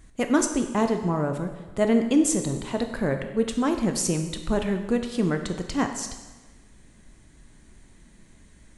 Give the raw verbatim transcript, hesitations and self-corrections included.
It must be added, moreover, that an incident had occurred which might have seemed to put her good humour to the test.